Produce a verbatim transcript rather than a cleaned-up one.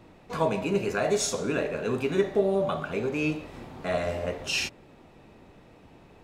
透明件其實係一啲水嚟嘅，你會見到啲波紋喺嗰啲誒。